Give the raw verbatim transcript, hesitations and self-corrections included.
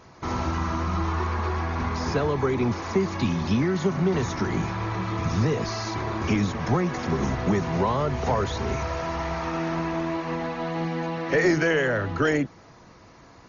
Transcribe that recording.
Celebrating fifty years of ministry, this is Breakthrough with Rod Parsley. Hey there, great